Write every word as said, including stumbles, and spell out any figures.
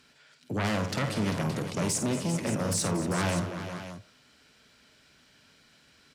while talking about the placemaking and also while